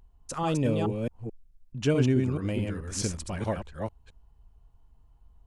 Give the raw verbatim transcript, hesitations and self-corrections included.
I know uh, Joe knew the remainder of the sentence by heart.